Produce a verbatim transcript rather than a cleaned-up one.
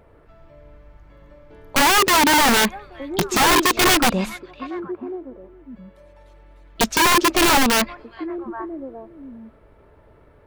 一文字卵です。一文字卵は